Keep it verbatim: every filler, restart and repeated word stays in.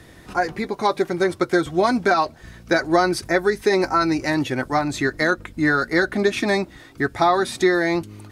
I, people call it different things, but there's one belt that runs everything on the engine. It runs your air, your air conditioning, your power steering,